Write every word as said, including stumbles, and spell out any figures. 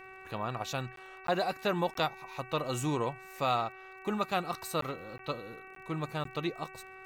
كمان عشان هذا أكتر موقع حضطر أزوره، فكل ما كان أقصر كل ما كان الطريق أقصر